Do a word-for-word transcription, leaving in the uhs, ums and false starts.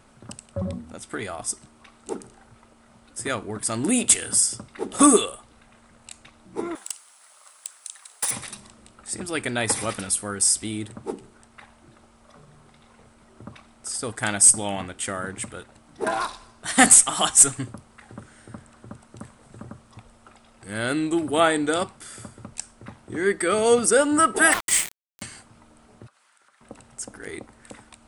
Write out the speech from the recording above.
That's pretty awesome. Let's see how it works on leeches. Huh. Seems like a nice weapon as far as speed. It's still kind of slow on the charge, but that's awesome. And the wind up. Here it goes, and the pitch. That's great.